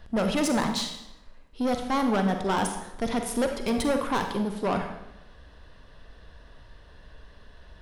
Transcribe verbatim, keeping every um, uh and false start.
No, here's a match. He had found one at last that had slipped into a crack in the floor.